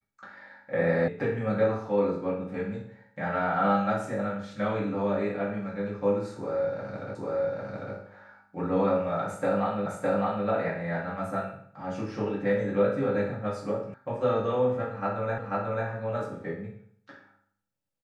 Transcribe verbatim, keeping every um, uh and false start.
آه، ترمي مجالك خالص برضه، فاهمني؟ يعني انا أنا عن نفسي انا مش ناوي اللي هو ايه ارمي مجالي خالص و... و... واللي هو ما استغنى عنه استغنى عنه لا يعني يعني انا مثلا هشوف شغل تاني دلوقتي، ولكن في نفس الوقت افضل ادور، فاهم؟ لحد ما الاقي لحد ما الاقي حاجه مناسبه، فاهمني؟